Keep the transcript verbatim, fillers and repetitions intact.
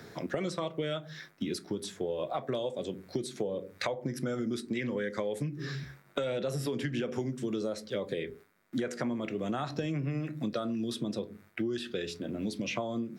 On-Premise-Hardware, die ist kurz vor Ablauf, also kurz vor taugt nichts mehr, wir müssten eh neue kaufen. Mhm. Äh, das ist so ein typischer Punkt, wo du sagst, ja okay, jetzt kann man mal drüber nachdenken und dann muss man es auch durchrechnen. Dann muss man schauen,